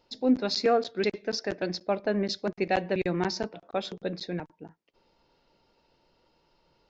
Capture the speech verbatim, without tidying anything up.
puntuació als projectes que transporten més quantitat de biomassa per cost subvencionable.